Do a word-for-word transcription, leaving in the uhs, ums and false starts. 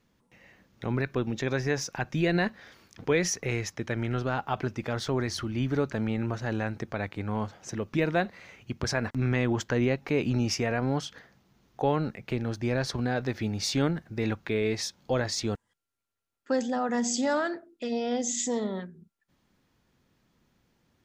Hombre, pues muchas gracias a ti, Ana. Pues este también nos va a platicar sobre su libro también más adelante para que no se lo pierdan. Y pues Ana, me gustaría que iniciáramos con que nos dieras una definición de lo que es oración. Pues la oración es, eh,